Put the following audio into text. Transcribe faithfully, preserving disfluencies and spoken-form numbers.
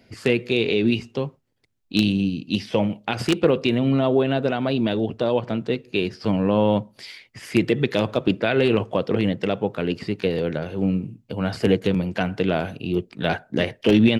sé que he visto y, y son así, pero tienen una buena trama y me ha gustado bastante que son los Siete Pecados Capitales y los Cuatro Jinetes del Apocalipsis, que de verdad es un, es una serie que me encanta y la, y la, la estoy viendo